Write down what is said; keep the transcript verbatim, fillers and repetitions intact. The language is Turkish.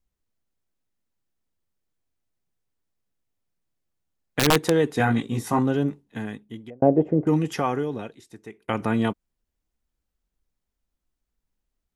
Evet, evet, yani insanların, eee, genelde çünkü onu çağırıyorlar, işte, tekrardan yap